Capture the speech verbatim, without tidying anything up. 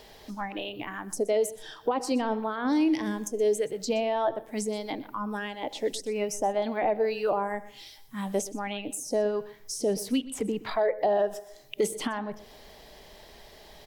morning. Um, to those watching online, um, to those at the jail, at the prison, and online at Church three oh seven, wherever you are uh, this morning, it's so, so sweet to be part of this time with